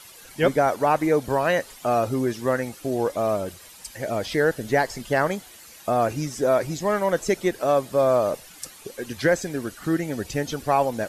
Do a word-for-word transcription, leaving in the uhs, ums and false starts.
Yep. We got Robbie O'Brien, uh, who is running for uh, uh, sheriff in Jackson County. Uh, he's uh, he's running on a ticket of uh, addressing the recruiting and retention problem that